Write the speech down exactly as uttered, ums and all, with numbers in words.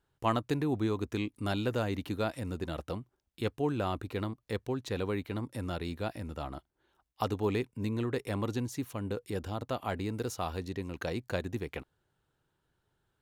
പണത്തിന്റെ ഉപയോഗത്തിൽ നല്ലതായിരിക്കുക എന്നതിനർത്ഥം എപ്പോൾ ലാഭിക്കണം, എപ്പോൾ ചെലവഴിക്കണം എന്നറിയുക എന്നതാണ്, അതുപോലെ നിങ്ങളുടെ എമർജൻസി ഫണ്ട് യഥാർത്ഥ അടിയന്തര സാഹചര്യങ്ങൾക്കായി കരുതി വെക്കണം.